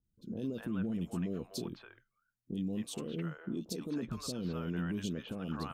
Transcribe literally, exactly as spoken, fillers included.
and left me wanting for more too. In Monstro, you take on the persona and envision the crimes of